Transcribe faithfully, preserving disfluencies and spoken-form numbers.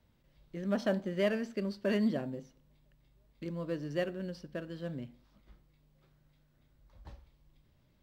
E bastantes ervas que não se perdem jamais. E uma vez as ervas não se perde jamais.